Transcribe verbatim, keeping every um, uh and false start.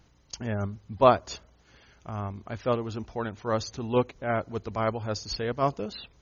Um, but um, I felt it was important for us to look at what the Bible has to say about this.